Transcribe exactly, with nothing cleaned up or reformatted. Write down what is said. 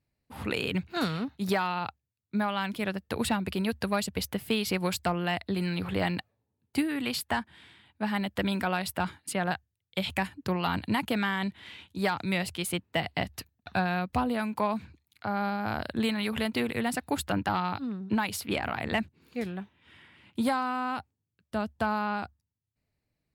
juhliin. Hmm. Ja me ollaan kirjoitettu useampikin juttu voise piste fi-sivustolle linnanjuhlien tyylistä. Vähän, että minkälaista siellä ehkä tullaan näkemään. Ja myöskin sitten, että ö, paljonko ö, linnanjuhlien tyyli yleensä kustantaa hmm. naisvieraille. Kyllä. Ja tota,